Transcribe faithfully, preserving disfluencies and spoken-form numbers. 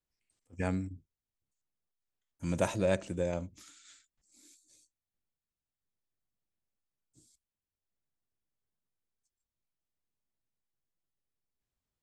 طب يا عم، طب ما ده احلى اكل ده يا عم.